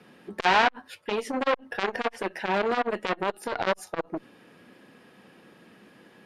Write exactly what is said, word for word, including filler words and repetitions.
Da sprießende, krankhafte Keime mit der Wurzel ausrotten.